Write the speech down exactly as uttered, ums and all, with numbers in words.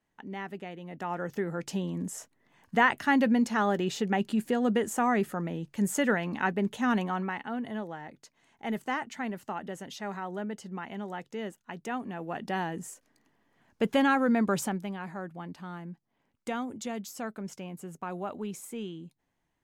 navigating a daughter through her teens. That kind of mentality should make you feel a bit sorry for me, considering I've been counting on my own intellect. And if that train of thought doesn't show how limited my intellect is, I don't know what does. But then I remember something I heard one time. Don't judge circumstances by what we see,